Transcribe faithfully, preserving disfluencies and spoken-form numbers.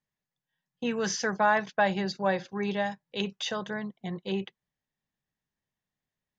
He was survived by his wife Rita, eight children, and eight